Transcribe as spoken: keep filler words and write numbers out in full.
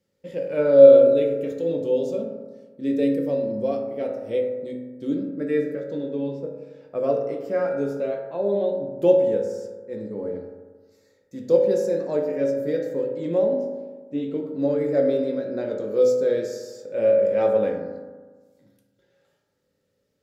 Uh, liggen kartonnen dozen. Jullie denken van, wat gaat hij nu doen met deze kartonnen dozen? Ah, wel, ik ga dus daar allemaal dopjes in gooien. Die dopjes zijn al gereserveerd voor iemand die ik ook morgen ga meenemen naar het rusthuis uh, Ravelijn.